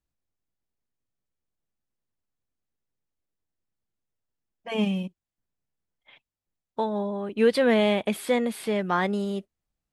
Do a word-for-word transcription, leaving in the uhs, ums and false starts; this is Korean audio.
네. 어, 요즘에 에스엔에스에 많이